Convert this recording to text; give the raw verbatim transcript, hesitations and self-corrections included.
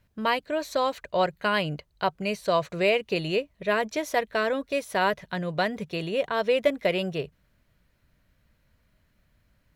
Microsoft और kind अपने software के लिए राज्य सरकारों के साथ अनुबंध के लिए आवेदन करेंगे।